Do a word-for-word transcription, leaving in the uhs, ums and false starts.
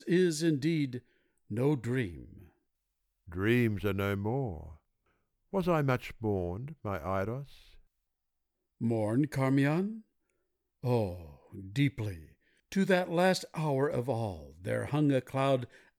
is indeed no dream. Dreams are no more. Was I much mourned, my Iros? Mourned, Charmian? Oh, deeply. To that last hour of all there hung a cloud